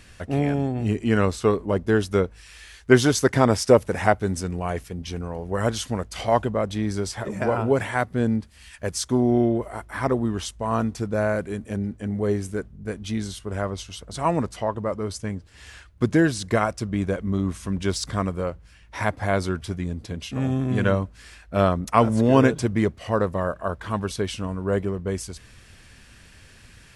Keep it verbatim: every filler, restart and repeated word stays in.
I can. Mm. You, you know, so like there's the, there's just the kind of stuff that happens in life in general where I just want to talk about Jesus. How, yeah. what, what happened at school? How do we respond to that in, in, in ways that, that Jesus would have us respond? So I want to talk about those things, but there's got to be that move from just kind of the haphazard to the intentional, mm. you know? Um, I want good. it to be a part of our, our conversation on a regular basis.